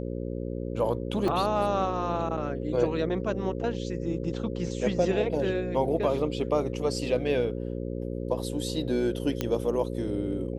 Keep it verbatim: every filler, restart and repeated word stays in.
Genre tous les beats. Ah, et Ouais. genre, il n'y a même pas de montage, c'est des, des trucs qui se Y a suivent pas de direct. montage. euh, En gros, par cash. exemple, je sais pas, tu vois, si jamais euh, par souci de truc, il va falloir que